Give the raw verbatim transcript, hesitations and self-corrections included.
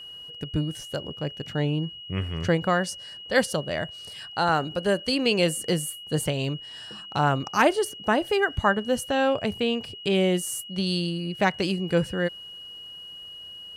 The booths that look like the train, mm-hmm. train cars, they're still there. Um, but the theming is, is the same. Um, I just, my favorite part of this though, I think is the fact that you can go through